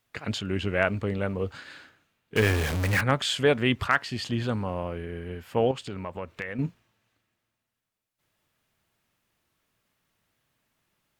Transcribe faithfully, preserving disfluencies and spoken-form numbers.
grænseløse verden på en eller anden måde. Øh, men jeg har nok svært ved i praksis ligesom at øh, forestille mig, hvordan.